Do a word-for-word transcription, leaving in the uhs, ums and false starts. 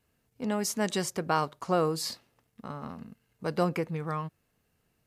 You know, it's not just about clothes, um, but don't get me wrong.